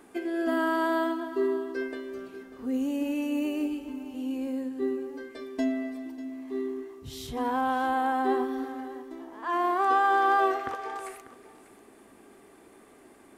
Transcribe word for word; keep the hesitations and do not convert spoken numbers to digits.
In love with you, shine.